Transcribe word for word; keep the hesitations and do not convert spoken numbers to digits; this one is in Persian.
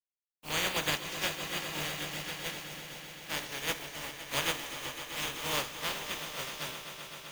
ما یه مدتی زدیم پنجره بود مال